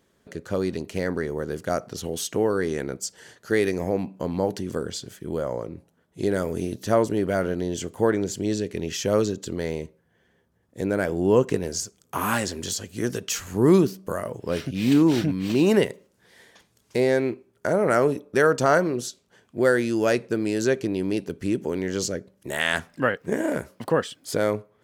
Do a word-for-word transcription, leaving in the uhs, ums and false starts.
Coed and Cambria, where they've got this whole story and it's creating a whole a multiverse, if you will. And, you know, he tells me about it and he's recording this music and he shows it to me. And then I look in his eyes. I'm just like, you're the truth, bro. Like, you mean it. And I don't know. There are times where you like the music and you meet the people and you're just like, nah. Right. Yeah. Of course. So